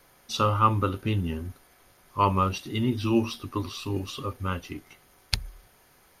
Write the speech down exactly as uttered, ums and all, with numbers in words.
So humble opinion, our most inexhaustible source of magic.